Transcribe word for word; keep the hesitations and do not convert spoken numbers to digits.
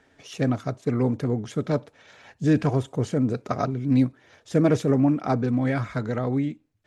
ሸነኻት ዘለዎም ተበግሶታት ዝተኸስኮሰን ዘጠቓልልን እዩ። ሰመረ ሰሎሞን ኣብ ሞያ ሃገራዊ